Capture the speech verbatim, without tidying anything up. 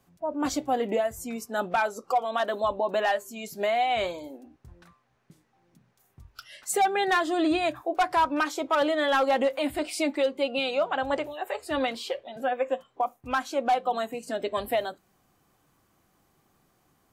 Ou marche parler de Alcirus dans base comment madame moi bobel Alcirus men. C'est ménage lié ou pas qu'à marcher parler dans la regard de infection que elle te gagne yo madame moi te kon infection men shit men infection ou marcher bay comme infection te kon fait dans